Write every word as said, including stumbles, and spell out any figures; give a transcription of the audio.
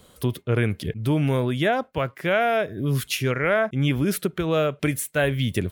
тут рынке. Думал я, пока вчера не выступила представитель